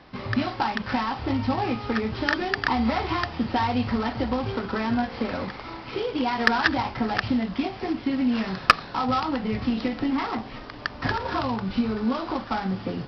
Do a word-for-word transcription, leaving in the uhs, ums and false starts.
You'll find crafts and toys for your children and Red Hat Society collectibles for Grandma, too. See the Adirondack collection of gifts and souvenirs, along with their t-shirts and hats. Come home to your local pharmacy.